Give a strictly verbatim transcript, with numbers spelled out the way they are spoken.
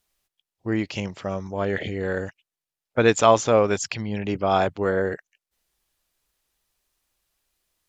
where you came from, why you're here. But it's also this community vibe where,